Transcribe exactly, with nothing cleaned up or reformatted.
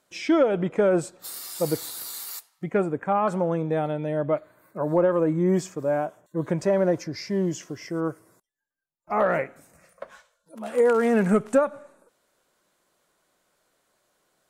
should because of the because of the cosmoline down in there, but or whatever they use for that. It will contaminate your shoes for sure. All right, got my air in and hooked up.